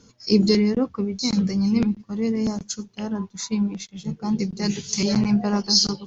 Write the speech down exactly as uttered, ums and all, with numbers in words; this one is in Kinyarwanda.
Ibyo rero ku bigendanye n'imikorere yacu byaradushimishije kandi byaduteye n'imbaraga zo gukora